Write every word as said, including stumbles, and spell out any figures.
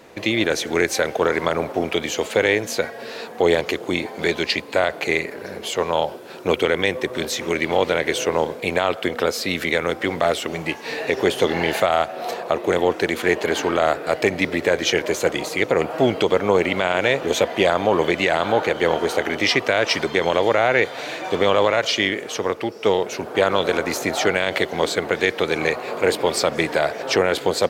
La sicurezza ancora rimane un punto di sofferenza, poi anche qui vedo città che sono notoriamente più insicure di Modena, che sono in alto in classifica, noi più in basso, quindi è questo che mi fa alcune volte riflettere sulla attendibilità di certe statistiche. Però il punto per noi rimane, lo sappiamo, lo vediamo che abbiamo questa criticità, ci dobbiamo lavorare, dobbiamo lavorarci soprattutto sul piano della distinzione anche, come ho sempre detto, delle responsabilità. C'è una responsabilità